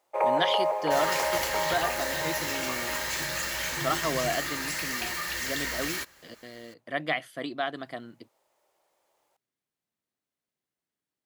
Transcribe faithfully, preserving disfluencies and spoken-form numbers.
من ناحية RSpeed بقى فأنا شايف إنه بصراحة هو قدّم موسم جامد أوي، آآ رجّع الفريق بعد ما كان